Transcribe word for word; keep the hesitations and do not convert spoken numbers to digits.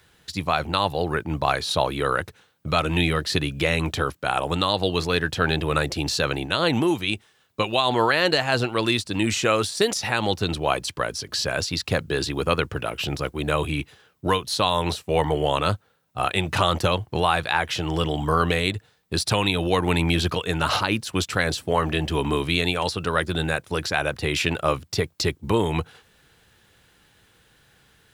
sixty-five novel written by Saul Urich about a New York City gang turf battle. The novel was later turned into a nineteen seventy-nine movie, but while Miranda hasn't released a new show since Hamilton's widespread success, he's kept busy with other productions. Like we know he wrote songs for Moana, uh, Encanto, the live-action Little Mermaid. His Tony Award-winning musical In the Heights was transformed into a movie, and he also directed a Netflix adaptation of Tick, Tick, Boom.